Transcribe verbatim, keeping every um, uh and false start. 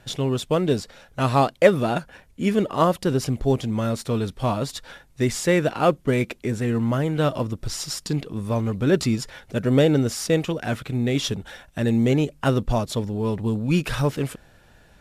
national responders. Now, however, even after this important milestone is passed, they say the outbreak is a reminder of the persistent vulnerabilities that remain in the Central African nation and in many other parts of the world where weak health infrastructure